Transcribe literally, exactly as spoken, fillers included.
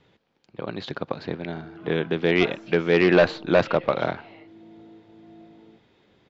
That one is the carpark seven ah. The the very the very last last carpark ah.